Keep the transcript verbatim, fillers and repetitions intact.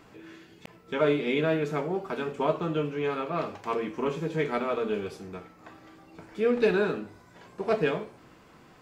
제가 이 에이 나인을 사고 가장 좋았던 점 중에 하나가 바로 이 브러쉬 세척이 가능하다는 점이었습니다. 자, 끼울 때는 똑같아요.